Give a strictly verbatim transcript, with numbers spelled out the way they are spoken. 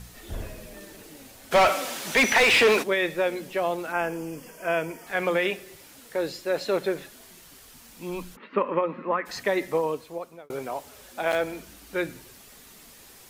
But be patient with um, John and um, Emily, because they're sort of sort of on like skateboards. What? No, they're not. Um, the